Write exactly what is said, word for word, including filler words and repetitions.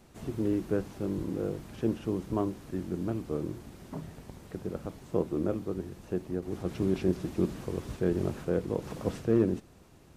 تجني باسم شمشو زمانتي بملبورن كده لحد صاد ملبورن سيتي أبو الحجوية إنستيتيوت for Australian Affairs of Australian